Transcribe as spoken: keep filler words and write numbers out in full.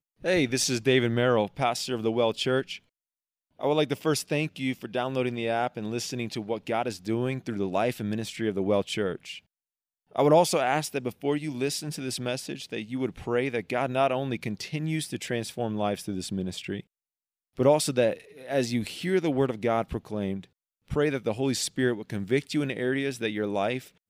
Hey, this is David Merrill, pastor of the Well Church. I would like to first thank you for downloading the app and listening to what God is doing through the life and ministry of the Well Church. I would also ask that before you listen to this message, that you would pray that God not only continues to transform lives through this ministry, but also that as you hear the word of God proclaimed, pray that the Holy Spirit will convict you in areas that your life